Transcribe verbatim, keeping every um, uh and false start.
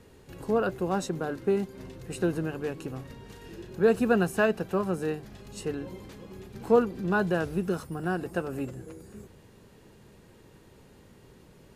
כל התורה שבעל פה, ושתלו את זה מרבי עקיבא. רבי עקיבא נשא את התואר הזה של כל מה דאביד רחמנא לטב אביד.